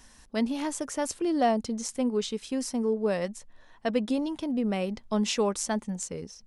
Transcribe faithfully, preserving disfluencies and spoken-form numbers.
When he has successfully learned to distinguish a few single words, a beginning can be made on short sentences.